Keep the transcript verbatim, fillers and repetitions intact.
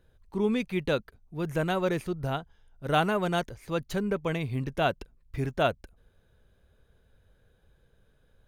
कृमीकीटक व जनावरेसुद्धा रानावनात स्वच्छंदपणे हिंडतात, फिरतात.